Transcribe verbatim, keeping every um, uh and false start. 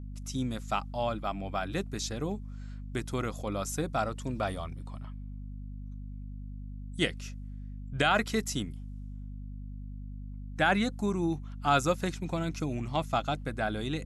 تیم فعال و مولد بشه رو به طور خلاصه براتون بیان میکنم. یک، درک تیمی. در یک گروه اعضا فکر میکنن که اونها فقط به دلایل